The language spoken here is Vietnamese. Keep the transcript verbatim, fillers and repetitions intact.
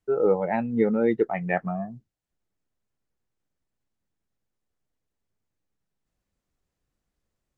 Chứ ở Hội An nhiều nơi chụp ảnh đẹp mà.